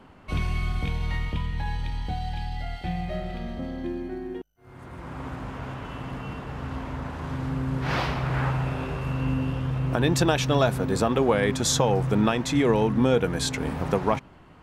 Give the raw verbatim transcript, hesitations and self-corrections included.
An international effort is underway to solve the ninety-year-old murder mystery of the Russian